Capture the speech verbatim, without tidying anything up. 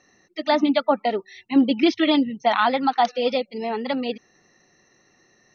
Fifth class నుంచే కొట్టారు. మేము డిగ్రీ స్టూడెంట్స్ సార్. ఆల్రెడీ మాకు ఆ స్టేజ్ అయిపోయింది. మేము అందరం